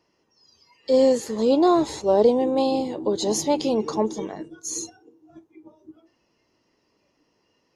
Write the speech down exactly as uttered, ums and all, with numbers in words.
Is Lena flirting with me or just making compliments?